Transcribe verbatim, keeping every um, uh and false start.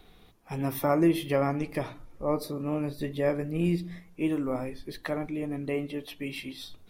Anophelis javanica, also known as the Javanese edelweiss, is currently an endangered species.